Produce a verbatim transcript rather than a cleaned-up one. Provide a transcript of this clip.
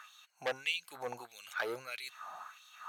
मोननै गुबुन गुबुन हायुंआरि